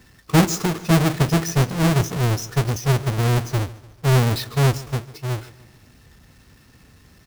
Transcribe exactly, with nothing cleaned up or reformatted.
Konstruktive Kritik sieht anders aus, kritisiert Leute, aber nicht konstruktiv.